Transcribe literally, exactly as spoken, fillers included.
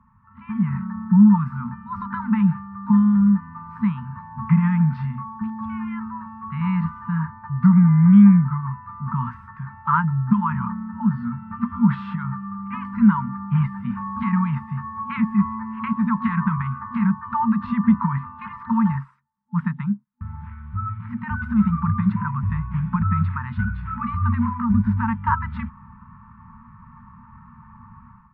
Filha, uso. Uso também. Com, sem. Grande. Pequeno. Terça. Domingo. Gosto. Adoro. Uso. Puxo. Esse não. Esse. Quero esse. Esses. Esses eu quero também. Quero todo tipo e cor. Quero escolhas. Você tem? Se ter opções é importante pra você, é importante para a gente. Por isso temos produtos para cada tipo.